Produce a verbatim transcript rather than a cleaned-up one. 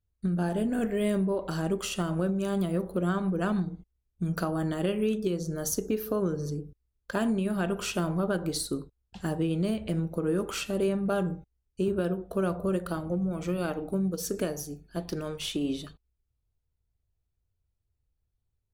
Mbare n'orurembo aharikushangwa emyanya y'okuramburamu nka Wanare Ridges na Sipi Falls kandi niyo harikushangwa abagisu abaine emikoro y'okushara embaru ei barikukora kworeka ngu omwojo yaruga omu busigazi hati n'omushaija.